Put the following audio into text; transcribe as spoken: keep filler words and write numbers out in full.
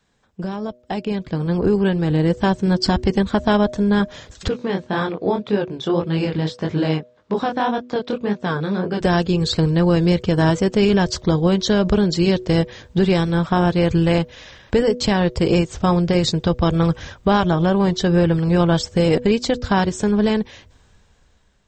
Galap agentliginiň öwrenmeleri esasynda çap eden hasabatyna Türkmenistan on dördünji orna yerleşdirildi. Bu hasabatda Türkmenistanyň gyda giňişligine we Merkez Aziýada el açyklygy boýunça birinji ýerde durýany habar berildi. Biz Charity AIDS Foundation toparnyň barlyklar boýunça bölüminiň ýolbaşçysy Richard Harrison bilen